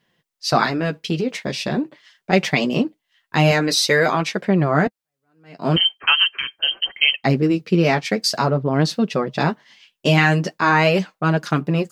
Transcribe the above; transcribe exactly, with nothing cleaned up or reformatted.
So I'm a pediatrician by training. I am a serial entrepreneur. I run my own Ivy League Pediatrics out of Lawrenceville, Georgia. And I run a company